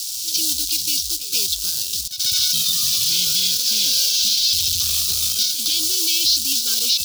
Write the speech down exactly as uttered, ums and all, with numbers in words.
उर्दू के Facebook page पर। Denver में शदीद बारिश